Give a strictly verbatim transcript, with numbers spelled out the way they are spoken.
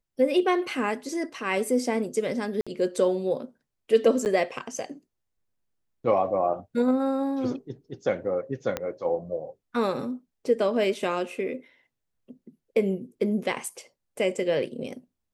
可是，一般爬就是爬一次山，你基本上就是一个周末就都是在爬山。对啊，对啊，就是嗯一一整个一整个周末。嗯，就都会需要去 in invest 在这个里面。